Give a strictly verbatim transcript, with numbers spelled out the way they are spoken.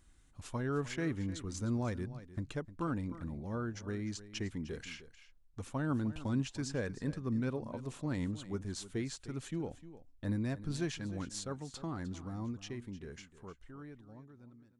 A fire of shavings was then lighted and kept burning in a large raised chafing dish. The fireman plunged his head into the middle of the flames with his face to the fuel, and in that position went several times round the chafing dish for a period longer than a minute.